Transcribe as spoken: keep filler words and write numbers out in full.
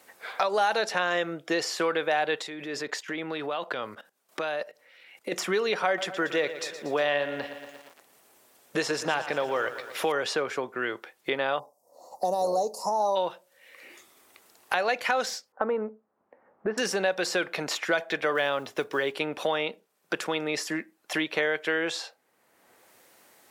A lot of time, this sort of attitude is extremely welcome, but it's really hard to predict when this is not going to work for a social group, you know? And I like how... I like how... I mean, this is an episode constructed around the breaking point between these th- three characters.